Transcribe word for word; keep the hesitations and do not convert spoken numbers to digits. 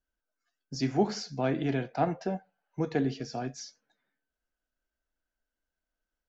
Sie wuchs bei ihrer Tante mütterlicherseits